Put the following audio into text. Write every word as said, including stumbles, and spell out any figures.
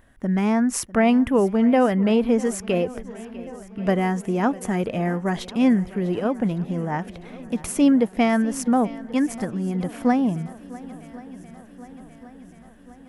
The man sprang to a window and made his escape, but as the outside air rushed in through the opening he left, it seemed to fan the smoke instantly into flame.